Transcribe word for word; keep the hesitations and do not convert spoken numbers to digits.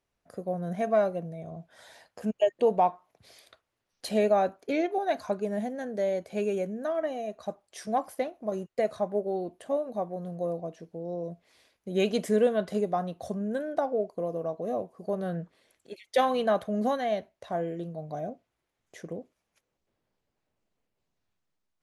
그거는 해 봐야겠네요. 근데 또 막 제가 일본에 가기는 했는데 되게 옛날에 가 중학생 막 이때 가 보고 처음 가 보는 거여 가지고 얘기 들으면 되게 많이 걷는다고 그러더라고요. 그거는 일정이나 동선에 달린 건가요? 주로?